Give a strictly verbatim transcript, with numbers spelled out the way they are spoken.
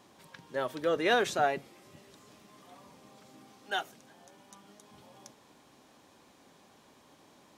Now if we go to the other side, nothing.